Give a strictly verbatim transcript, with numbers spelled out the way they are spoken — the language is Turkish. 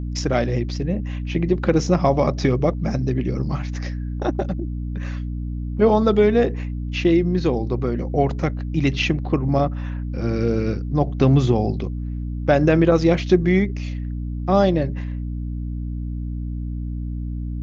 sırayla hepsini. Şimdi gidip karısına hava atıyor. Bak ben de biliyorum artık. Ve onunla böyle şeyimiz oldu. Böyle ortak iletişim kurma e, noktamız oldu. Benden biraz yaşça büyük. Aynen.